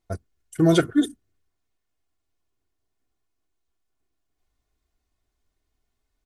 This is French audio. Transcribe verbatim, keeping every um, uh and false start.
Ah, tu peux m'en dire plus?